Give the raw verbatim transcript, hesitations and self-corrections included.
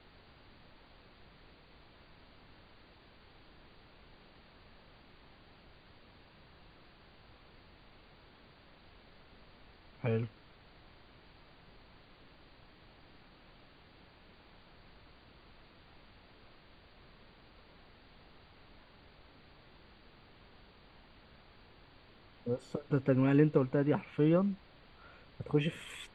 حلو. بس انت التجميع اللي انت قلتها دي حرفيا هتخش في